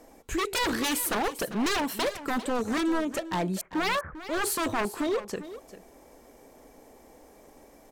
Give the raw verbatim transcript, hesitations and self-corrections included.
plutôt récente, mais en fait, quand on remonte à l'histoire, on se rend compte